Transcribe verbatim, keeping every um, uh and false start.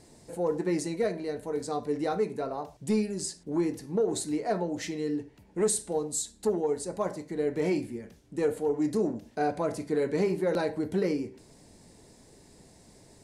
For the basal ganglion, for example, the amygdala deals with mostly emotional response towards a particular behavior. Therefore, we do a particular behavior like we play